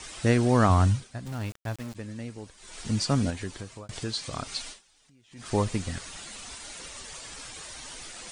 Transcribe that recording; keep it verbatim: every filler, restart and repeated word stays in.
Day wore on. At night, having been enabled in some measure to collect his thoughts, he issued forth again.